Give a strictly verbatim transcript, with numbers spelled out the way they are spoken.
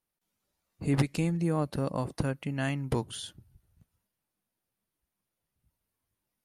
He became the author of thirty-nine books.